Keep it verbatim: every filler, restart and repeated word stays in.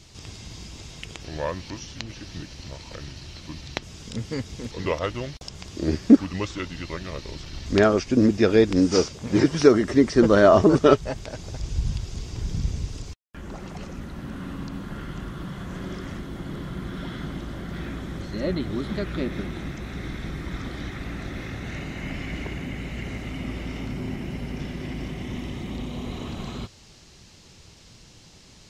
War ein Schuss ziemlich geknickt nach einigen Stunden. Unterhaltung? Gut, du musst ja die Getränke halt ausgeben. Mehrere Stunden mit dir reden, das ist ja geknickt hinterher. Sehr, wie groß ist der Krepel?